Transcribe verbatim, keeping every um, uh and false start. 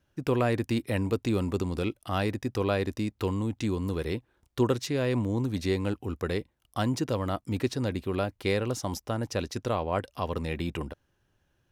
ആയിരത്തി തൊള്ളായിരത്തി എൺപത്തിയൊമ്പത് മുതൽ ആയിരത്തി തൊള്ളായിരത്തി തൊണ്ണൂറ്റിയൊന്ന് വരെ തുടർച്ചയായ മൂന്ന് വിജയങ്ങൾ ഉൾപ്പെടെ അഞ്ച് തവണ മികച്ച നടിക്കുള്ള കേരള സംസ്ഥാന ചലച്ചിത്ര അവാർഡ് അവർ നേടിയിട്ടുണ്ട്.